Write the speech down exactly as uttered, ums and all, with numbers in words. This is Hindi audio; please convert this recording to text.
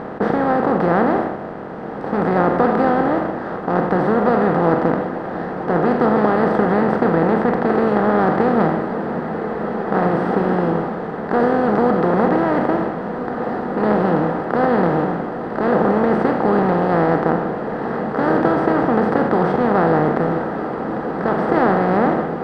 इसलिए हमारे को ज्ञान है, व्यापक ज्ञान है और तजुर्बा भी बहुत है, तभी तो हमारे स्टूडेंट्स के बेनिफिट के लिए यहाँ आते हैं। ऐसे कल वो दोनों भी आए थे? नहीं, कल नहीं, कल उनमें से कोई नहीं आया था। कल तो सिर्फ मिस्टर तोशनीवाल आए थे। कब से आ रहे हैं?